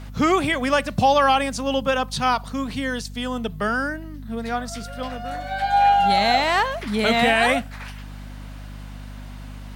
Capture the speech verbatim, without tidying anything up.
Who here, we like to poll our audience a little bit up top. Who here is feeling the burn? Who in the audience is feeling the burn? Yeah, yeah. Okay.